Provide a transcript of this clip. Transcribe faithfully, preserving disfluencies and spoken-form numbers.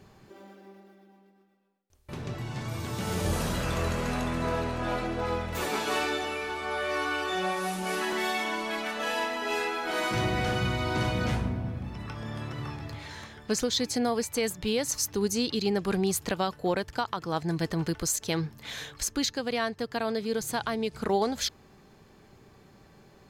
Вы слушаете новости эс би эс, в студии Ирина Бурмистрова. Коротко о главном в этом выпуске. Вспышка варианта коронавируса омикрон в